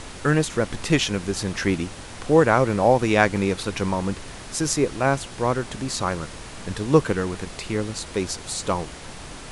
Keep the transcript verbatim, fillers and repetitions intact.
Earnest repetition of this entreaty, poured out in all the agony of such a moment, Sissy at last brought her to be silent, and to look at her with a tearless face of stone.